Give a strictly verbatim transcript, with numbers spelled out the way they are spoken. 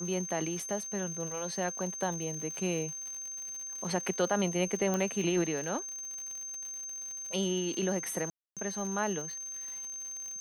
ambientalistas, pero uno no se da cuenta también de que, o sea, que todo también tiene que tener un equilibrio, ¿no? Y, y los extremos siempre son malos.